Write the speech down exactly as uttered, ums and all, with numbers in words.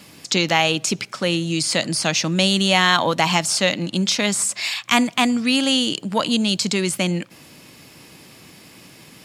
Do they typically use certain social media, or they have certain interests? And and really what you need to do is then